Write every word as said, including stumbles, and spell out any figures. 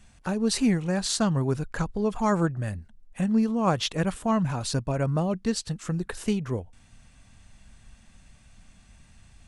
I was here last summer with a couple of Harvard men, and we lodged at a farmhouse about a mile distant from the cathedral.